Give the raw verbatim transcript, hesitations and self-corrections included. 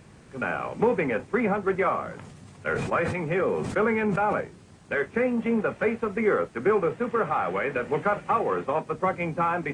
Now, moving at three hundred yards. They're slicing hills, filling in valleys. They're changing the face of the earth to build a superhighway that will cut hours off the trucking time between